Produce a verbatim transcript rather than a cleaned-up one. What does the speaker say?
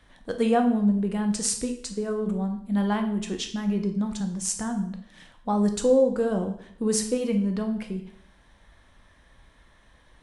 that the young woman began to speak to the old one in a language which Maggie did not understand, while the tall girl, who was feeding the donkey,